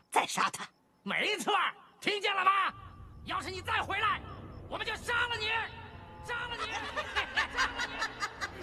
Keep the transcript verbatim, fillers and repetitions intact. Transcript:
再杀他。没错，听见了吗？要是你再回来，我们就杀了你，杀了你，杀了你。